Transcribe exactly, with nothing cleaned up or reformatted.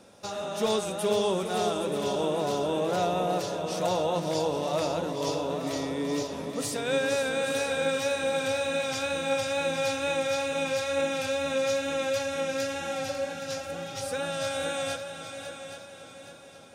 جز تو ندارم شاه و ارواحی حسین